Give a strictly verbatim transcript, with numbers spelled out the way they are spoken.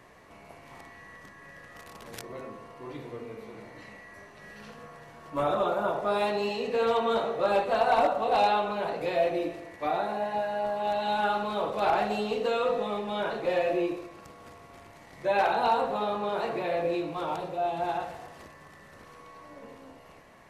Mapani dama bata pamagari pamapani dama magari dama magari maga